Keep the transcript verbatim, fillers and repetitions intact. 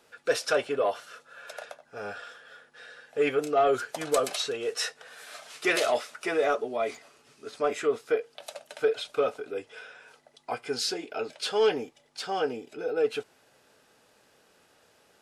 best take it off, uh, even though you won't see it. Get it off, get it out of the way. Let's make sure the fit fits perfectly. I can see a tiny, tiny little edge of